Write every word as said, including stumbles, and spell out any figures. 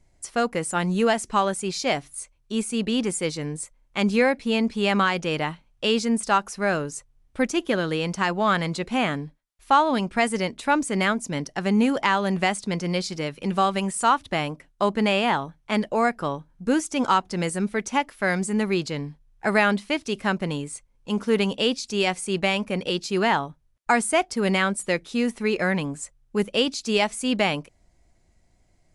Focus on U S policy shifts, E C B decisions, and European P M I data. Asian stocks rose, particularly in Taiwan and Japan, following President Trump's announcement of a new A L investment initiative involving SoftBank, OpenAI, and Oracle, boosting optimism for tech firms in the region. Around fifty companies, including H D F C Bank and H U L, are set to announce their Q three earnings, with H D F C Bank